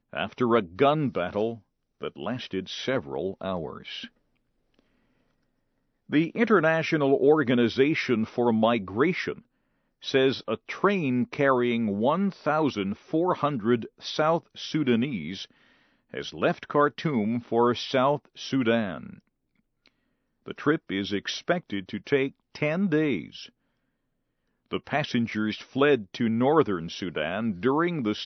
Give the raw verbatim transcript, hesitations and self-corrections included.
after a gun battle that lasted several hours. The International Organization for Migration says a train carrying one thousand four hundred South Sudanese has left Khartoum for South Sudan. The trip is expected to take ten days. The passengers fled to northern Sudan during the